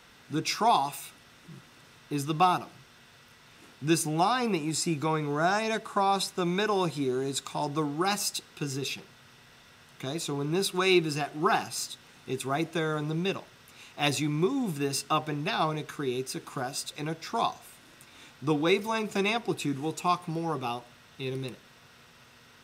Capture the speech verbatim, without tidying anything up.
The trough is the bottom. This line that you see going right across the middle here is called the rest position. Okay, so when this wave is at rest, it's right there in the middle. As you move this up and down, it creates a crest and a trough. The wavelength and amplitude we'll talk more about in a minute.